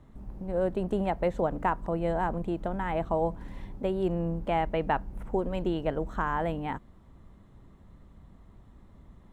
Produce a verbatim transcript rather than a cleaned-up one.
เออจริงๆอย่าไปสวนกลับเขาเยอะอะบางทีเจ้านายเขาได้ยินแกไปแบบพูดไม่ดีกับลูกค้าอะไรเงี้ย